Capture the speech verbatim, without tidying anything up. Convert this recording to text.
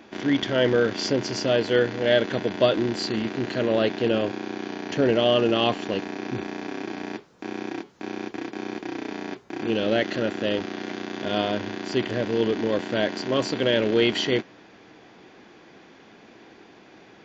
three timer synthesizer. I'm going to add a couple buttons so you can kind of like, you know, turn it on and off, like, you know, that kind of thing. Uh, so you can have a little bit more effects. I'm also going to add a wave shape.